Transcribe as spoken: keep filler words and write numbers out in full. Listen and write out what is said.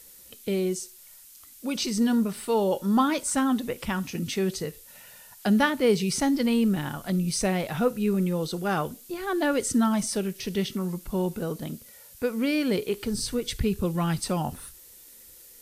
is, which is number four, might sound a bit counterintuitive. And that is, you send an email and you say, I hope you and yours are well. Yeah, I know it's nice sort of traditional rapport building, but really it can switch people right off.